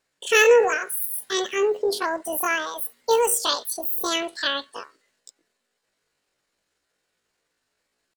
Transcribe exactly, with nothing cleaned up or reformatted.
Carnal lusts and uncontrolled desires illustrates his sound character.